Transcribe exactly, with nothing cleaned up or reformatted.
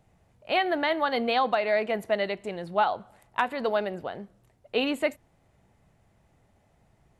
And the men won a nail-biter against Benedictine as well, after the women's win. eighty-six